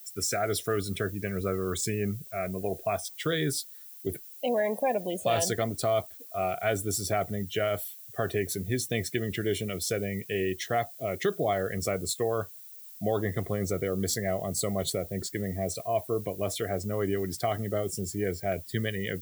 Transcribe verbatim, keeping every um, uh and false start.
It's the saddest frozen turkey dinners I've ever seen, uh, in the little plastic trays with they were incredibly plastic sad. On the top. Uh, as this is happening, Jeff partakes in his Thanksgiving tradition of setting a trap uh, tripwire inside the store. Morgan complains that they are missing out on so much that Thanksgiving has to offer, but Lester has no idea what he's talking about since he has had too many of